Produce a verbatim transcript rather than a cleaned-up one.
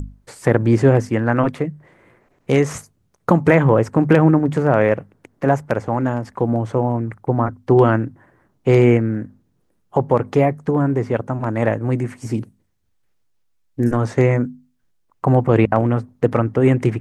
servicios así en la noche, es complejo, es complejo uno mucho saber de las personas, cómo son, cómo actúan, em, o por qué actúan de cierta manera. Es muy difícil. No sé cómo podría uno de pronto identificar